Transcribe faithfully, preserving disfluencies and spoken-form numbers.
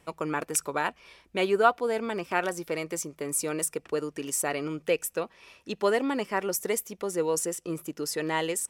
con Marta Escobar, me ayudó a poder manejar las diferentes intenciones que puedo utilizar en un texto y poder manejar los tres tipos de voces institucionales,